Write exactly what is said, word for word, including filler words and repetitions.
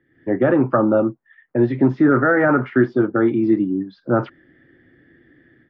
you're getting from them. And as you can see, they're very unobtrusive, very easy to use. And that's